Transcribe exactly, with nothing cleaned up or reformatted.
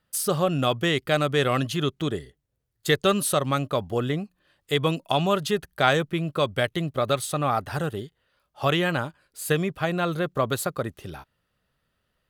ଶହ ନବେ ଏକାନବେ ରଣଜୀ ଋତୁରେ ଚେତନ ଶର୍ମାଙ୍କ ବୋଲିଂ ଏବଂ ଅମରଜିତ୍ କାୟପୀଙ୍କ ବ୍ୟାଟିଂ ପ୍ରଦର୍ଶନ ଆଧାରରେ ହରିୟାଣା ସେମିଫାଇନାଲରେ ପ୍ରବେଶ କରିଥିଲା ।